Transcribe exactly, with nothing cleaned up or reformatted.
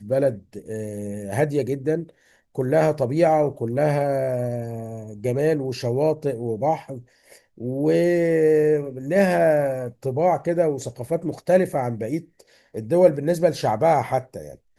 بلد آه، هادية جدا، كلها طبيعة وكلها جمال وشواطئ وبحر، ولها طباع كده وثقافات مختلفة عن بقية الدول بالنسبة لشعبها حتى يعني.